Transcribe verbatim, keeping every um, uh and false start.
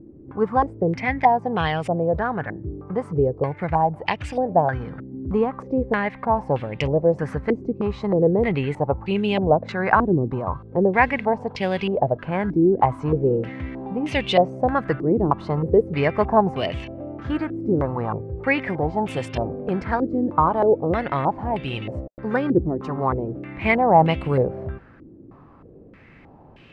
With less than ten thousand miles on the odometer, this vehicle provides excellent value. The X T five crossover delivers the sophistication and amenities of a premium luxury automobile and the rugged versatility of a can-do S U V. These are just some of the great options this vehicle comes with: heated steering wheel, pre-collision system, intelligent auto on-off high beams, lane departure warning, panoramic roof,